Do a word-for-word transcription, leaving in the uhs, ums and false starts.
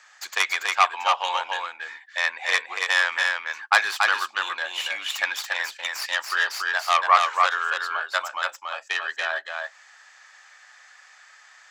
to take it to top of Mulholland and, and hit with him. And I just remember being a huge tennis fan, Pete Sampras, uh, Roger Federer. That's my that's my favorite guy.